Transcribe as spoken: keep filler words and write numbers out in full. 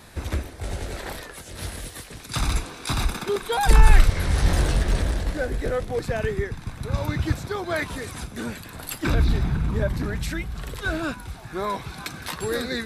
Lieutenant! We gotta get our boys out of here. No, we can still make it. You have to, you have to retreat. No, we ain't leaving.